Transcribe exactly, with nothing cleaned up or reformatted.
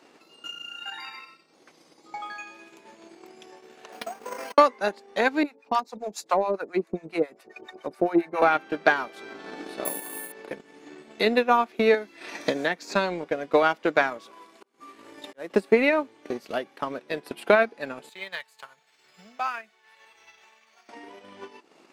Well, that's every possible star that we can get before you go after Bowser. So, we're going to end it off here, and next time we're going to go after Bowser. If you like this video, please like, comment, and subscribe, and I'll see you next time. Bye!